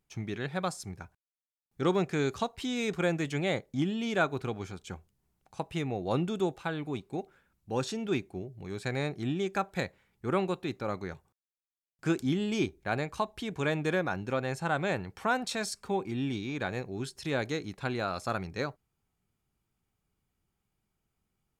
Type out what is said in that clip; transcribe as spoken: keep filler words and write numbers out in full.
준비를 해봤습니다. 여러분 그 커피 브랜드 중에 일리라고 들어보셨죠? 커피 뭐 원두도 팔고 있고 머신도 있고 뭐 요새는 일리 카페 이런 것도 있더라고요. 그 일리라는 커피 브랜드를 만들어낸 사람은 프란체스코 일리라는 오스트리아계 이탈리아 사람인데요.